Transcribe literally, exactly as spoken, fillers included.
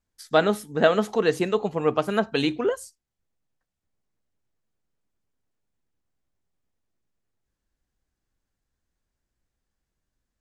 van, os- se van oscureciendo conforme pasan las películas.